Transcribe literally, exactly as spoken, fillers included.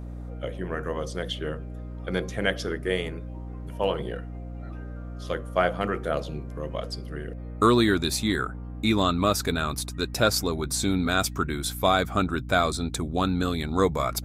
uh, humanoid robots next year, and then ten X it again the following year. It's like five hundred thousand robots in three years. Earlier this year, Elon Musk announced that Tesla would soon mass produce five hundred thousand to one million robots